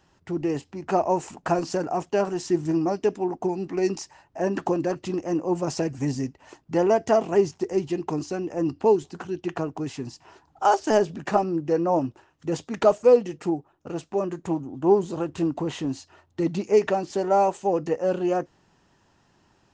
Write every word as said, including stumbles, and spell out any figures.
to the Speaker of Council after receiving multiple complaints and conducting an oversight visit. The letter raised urgent concern and posed critical questions. As has become the norm, the Speaker failed to respond to those written questions. The D A councillor for the area